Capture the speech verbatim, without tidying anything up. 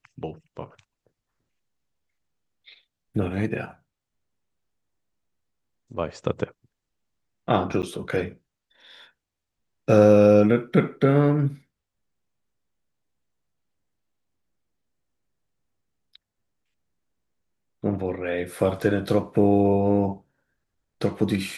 Boh, vabbè. Non ho idea. Vai, sta a te. Ah, giusto, ok. Eh, da- da- da. Non vorrei fartene troppo, troppo difficile.